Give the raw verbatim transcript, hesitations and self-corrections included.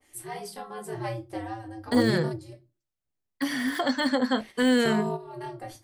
最初まず入ったら、なんかうん。俺のじゅ、うん。そう、なんか一